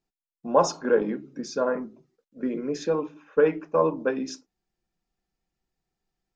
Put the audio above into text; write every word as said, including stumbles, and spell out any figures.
Musgrave designed the initial fractal-based